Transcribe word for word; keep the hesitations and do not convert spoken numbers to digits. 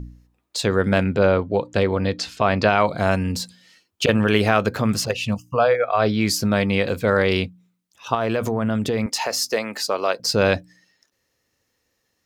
to remember what they wanted to find out and generally how the conversation will flow. I use them only at a very high level when I'm doing testing because I like to